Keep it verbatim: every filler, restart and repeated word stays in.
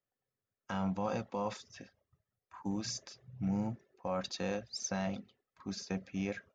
انواع بافت، پوست، مو، پارچه، سنگ، پوست پیر